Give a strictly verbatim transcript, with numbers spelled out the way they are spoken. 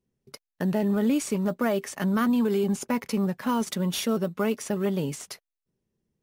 and then releasing the brakes and manually inspecting the cars to ensure the brakes are released.